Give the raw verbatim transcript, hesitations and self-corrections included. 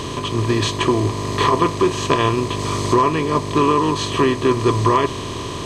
These two covered with sand, running up the little street in the bright